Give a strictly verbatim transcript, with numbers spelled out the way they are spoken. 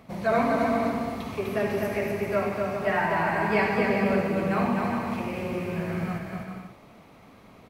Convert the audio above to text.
che è stato scritto da Jacopo Bordino,